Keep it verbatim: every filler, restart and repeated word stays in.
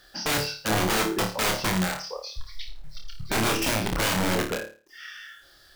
Cis and group is also massless. And this changes the problem a little bit.